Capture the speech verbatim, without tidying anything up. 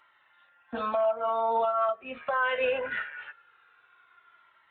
Tomorrow I'll be fighting